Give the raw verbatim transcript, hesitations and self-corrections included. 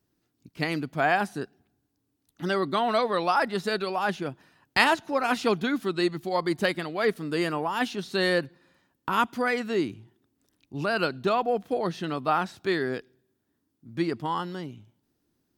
It came to pass that when they were going over, Elijah said to Elisha, ask what I shall do for thee before I be taken away from thee. And Elisha said, I pray thee, let a double portion of thy spirit be upon me.